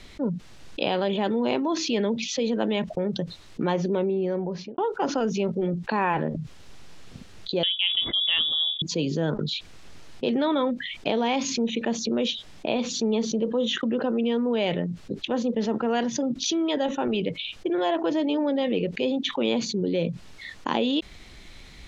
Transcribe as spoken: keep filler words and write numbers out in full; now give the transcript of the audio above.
ela já não é mocinha, não que seja da minha conta, mas uma menina mocinha não vai ficar sozinha com um cara que é de seis anos. Ele, não, não, ela é assim, fica assim, mas é assim, é assim. Depois descobriu que a menina não era. Tipo assim, pensava que ela era santinha da família. E não era coisa nenhuma, né, amiga? Porque a gente conhece mulher. Aí